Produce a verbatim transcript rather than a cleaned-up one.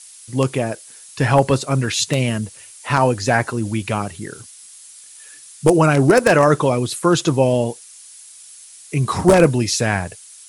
look at to help us understand how exactly we got here. But when I read that article, I was first of all incredibly sad